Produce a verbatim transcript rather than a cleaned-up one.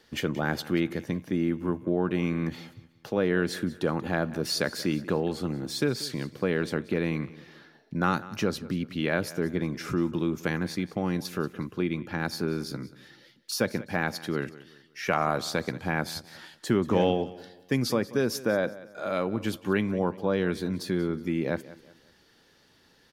mentioned last week, I think the rewarding players who don't have the sexy goals and assists, you know, players are getting not just B P S, they're getting true blue fantasy points for completing passes and second pass to a shot, second pass to a goal, yeah. things like this that uh, would just bring more players into the F